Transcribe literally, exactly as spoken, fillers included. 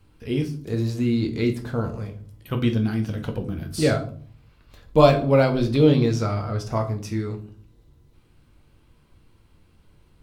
Eighth? It is the eighth currently. It'll be the ninth in a couple minutes. Yeah. But what I was doing is uh, I was talking to